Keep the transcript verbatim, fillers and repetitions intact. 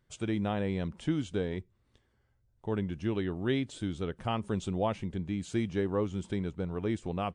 Custody, nine a.m. Tuesday. According to Julia Reitz, who's at a conference in Washington, D C, Jay Rosenstein has been released, will not